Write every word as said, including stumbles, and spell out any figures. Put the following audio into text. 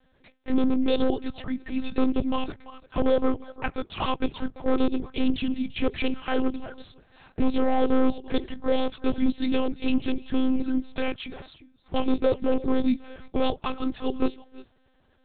and in the middle is repeated in Demotic. However, at the top it's recorded in ancient Egyptian hieroglyphs. Those are all those pictographs that you see on ancient tombs and statues. Why is that noteworthy? Well, up until this